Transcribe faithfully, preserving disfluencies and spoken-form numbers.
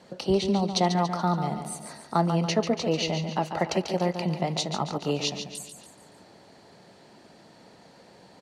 occasional general comments on the interpretation of particular convention obligations.